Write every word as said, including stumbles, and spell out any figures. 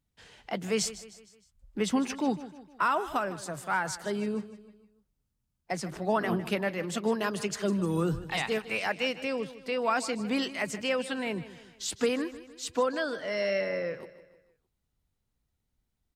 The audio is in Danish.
at hvis, hvis hun skulle afholde sig fra at skrive, altså på grund af, at hun kender dem, så kunne hun nærmest ikke skrive noget. Altså, ja. det, det, og det, det, er jo, det er jo også en vild, altså det er jo sådan en spin, spundet, øh,